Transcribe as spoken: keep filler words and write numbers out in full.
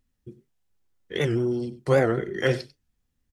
El poder.